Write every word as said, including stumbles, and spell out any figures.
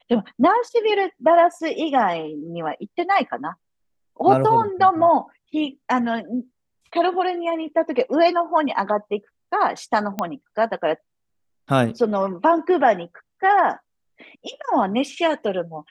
でも、ナッシュビル、ダラス以外には行ってないかな。ほとんども、ひあの、カリフォルニアに行った時は上の方に上がっていくか、下の方に行くか、だから、はい、その、バンクーバーに行くか、今はね、シアトルも